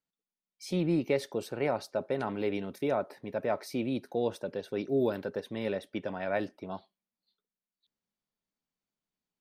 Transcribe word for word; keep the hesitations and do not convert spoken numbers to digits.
C V-keskus reastab enamlevinud vead, mida peaks C V'd koostades või uuendades meeles pidama ja vältima.